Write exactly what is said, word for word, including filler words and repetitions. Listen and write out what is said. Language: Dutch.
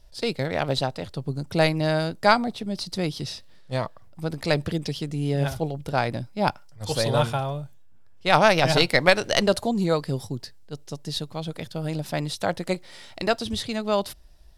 Zeker, ja, wij zaten echt op een klein uh, kamertje met z'n tweetjes. Ja. Met een klein printertje die uh, ja. volop draaide. Ja. Kosten aangehouden. Ja, ja, ja, zeker. Maar dat, en dat kon hier ook heel goed. Dat, dat is ook, was ook echt wel een hele fijne starter. Kijk, en dat is misschien ook wel het